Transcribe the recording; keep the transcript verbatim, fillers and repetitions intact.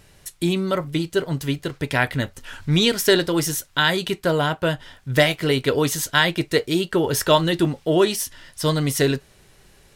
immer wieder und wieder begegnet. Wir sollen unser eigenes Leben weglegen, unser eigenes Ego. Es geht nicht um uns, sondern wir sollen